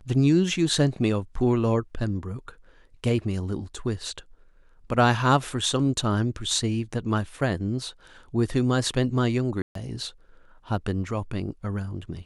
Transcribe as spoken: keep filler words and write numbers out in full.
The news you sent me of poor Lord Pembroke gave me a little twist, but I have for some time perceived that my friends, with whom I spent my younger days, have been dropping around me.